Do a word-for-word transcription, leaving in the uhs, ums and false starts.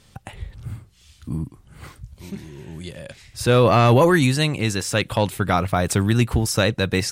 Ooh. Ooh, yeah. So uh, what we're using is a site called Forgotify. It's a really cool site that basically